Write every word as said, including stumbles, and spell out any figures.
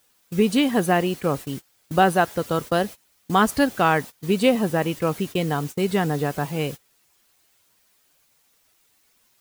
विजय Hazari trophy बाज़ाब्ता तौर पर master card विजय Hazari trophy के नाम से जाना जाता है।